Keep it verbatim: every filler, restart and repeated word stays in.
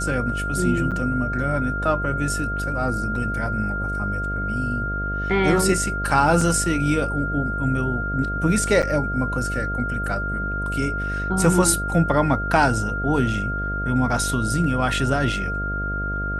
zero, tipo assim, hum. juntando uma grana e tal, pra ver se, sei lá, eu dou entrada num apartamento pra mim. É, eu não sei se casa seria o, o, o meu... Por isso que é uma coisa que é complicado pra mim. Porque uhum. se eu fosse comprar uma casa hoje, pra eu morar sozinho, eu acho exagero.